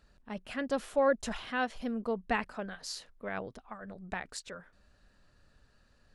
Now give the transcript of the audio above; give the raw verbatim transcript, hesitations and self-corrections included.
I can't afford to have him go back on us, growled Arnold Baxter.